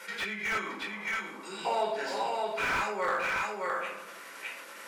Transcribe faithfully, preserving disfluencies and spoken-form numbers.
To you, to you, all this, all power, power.